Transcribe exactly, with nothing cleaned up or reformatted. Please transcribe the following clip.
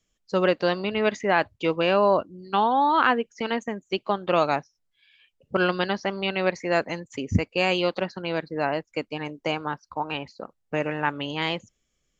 Sobre todo en mi universidad, yo veo no adicciones en sí con drogas, por lo menos en mi universidad en sí. Sé que hay otras universidades que tienen temas con eso, pero en la mía es